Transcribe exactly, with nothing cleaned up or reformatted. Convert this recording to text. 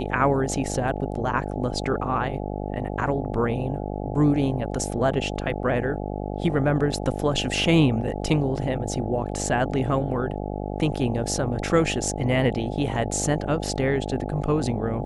The hours he sat with lackluster eye and addled brain, brooding at the sluttish typewriter. He remembers the flush of shame that tingled him as he walked sadly homeward, thinking of some atrocious inanity he had sent upstairs to the composing room.